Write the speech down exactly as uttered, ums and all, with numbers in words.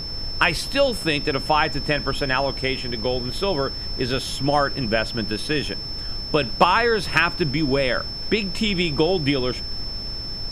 I still think that a five to ten percent allocation to gold and silver is a smart investment decision. But buyers have to beware. Big T V gold dealers